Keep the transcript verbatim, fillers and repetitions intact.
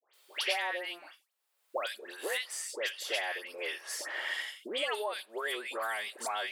Chatting. But this, what chatting is. You know what really grinds my